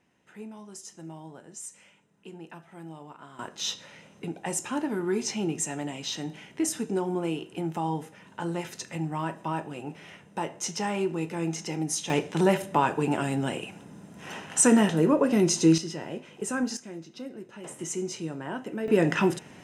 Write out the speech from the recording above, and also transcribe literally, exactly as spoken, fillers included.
Premolars to the molars in the upper and lower arch. As part of a routine examination, this would normally involve a left and right bite wing, but today we're going to demonstrate the left bite wing only. So Natalie, what we're going to do today is I'm just going to gently place this into your mouth. It may be uncomfortable.